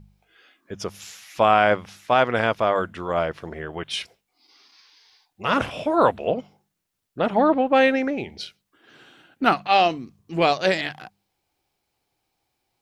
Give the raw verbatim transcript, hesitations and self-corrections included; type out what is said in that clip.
It's a five, five and a half hour drive from here, which not horrible. Not horrible by any means. No, um, well,